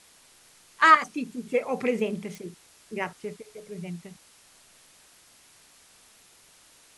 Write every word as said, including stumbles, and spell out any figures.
Ah, sì, sì, sì, ho presente, sì. Grazie, sì, sì, ho presente.